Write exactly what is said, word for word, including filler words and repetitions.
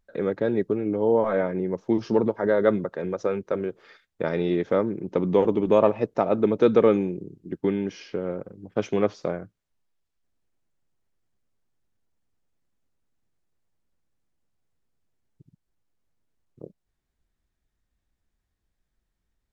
مكان يكون اللي هو يعني ما فيهوش برضه حاجه جنبك، يعني مثلا انت م- يعني فاهم، انت بتدور برضه بتدور على حته على قد ما تقدر ان يكون مش ما فيهاش منافسه يعني.